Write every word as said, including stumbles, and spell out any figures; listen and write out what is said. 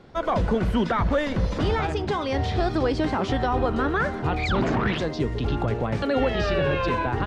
妈宝控诉大会，宜兰信众连车子维修小事都要问妈妈。他车子避震器有奇奇怪怪，那那个问题其实很简单。